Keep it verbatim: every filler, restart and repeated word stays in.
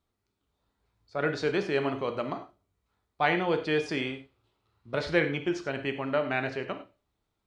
Sorry to say this, ఏమనుకోవద్దమ్మా. పైన వచ్చేసి brush దగ్గర నిపిల్స్ కనిపించకుండా మేనేజ్ చేయటం